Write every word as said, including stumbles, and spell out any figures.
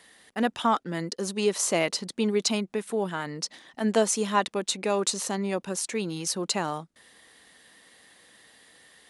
An apartment, as we have said, had been retained beforehand, and thus he had but to go to Signor Pastrini's hotel.